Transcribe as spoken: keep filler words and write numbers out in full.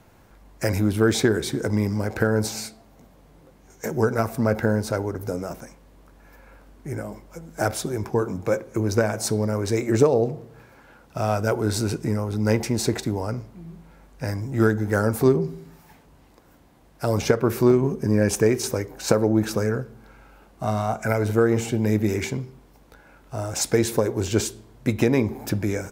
And he was very serious. I mean, my parents, were it not for my parents, I would have done nothing. You know, absolutely important, but it was that. So when I was eight years old, uh, that was, you know, it was in nineteen sixty-one, mm-hmm. and Yuri Gagarin flew. Alan Shepard flew in the United States like several weeks later. Uh, and I was very interested in aviation. Uh, space flight was just beginning to be a